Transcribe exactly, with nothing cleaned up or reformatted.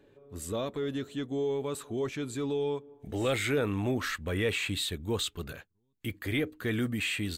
в заповедях Его восхочет зело. Блажен муж, боящийся Господа, и крепко любящий